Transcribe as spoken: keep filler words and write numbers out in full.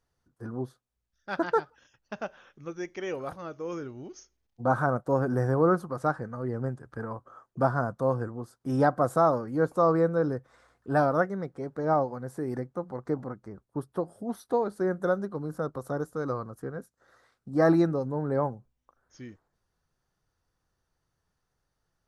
del bus. No te creo, bajan a todos del bus. Bajan a todos, les devuelven su pasaje, ¿no? Obviamente, pero bajan a todos del bus. Y ya ha pasado. Yo he estado viéndole. La verdad que me quedé pegado con ese directo. ¿Por qué? Porque justo, justo estoy entrando y comienza a pasar esto de las donaciones. Y alguien donó un león. Sí.